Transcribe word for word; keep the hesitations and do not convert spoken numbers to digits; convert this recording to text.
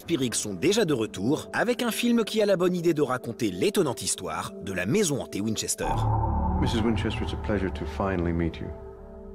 Spirig sont déjà de retour avec un film qui a la bonne idée de raconter l'étonnante histoire de la maison hantée Winchester. Missus Winchester, it's a pleasure to finally meet you.